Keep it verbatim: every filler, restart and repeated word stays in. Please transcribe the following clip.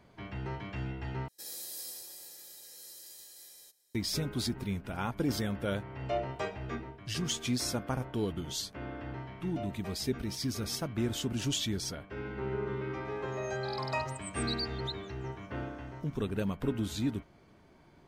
seiscentos e trinta apresenta Justiça para Todos. Tudo o que você precisa saber sobre justiça. Um programa produzido